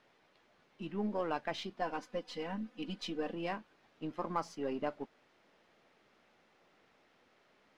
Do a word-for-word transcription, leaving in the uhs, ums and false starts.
Irungo Lakasita gaztetxean iritsi berria informazioa irakurri.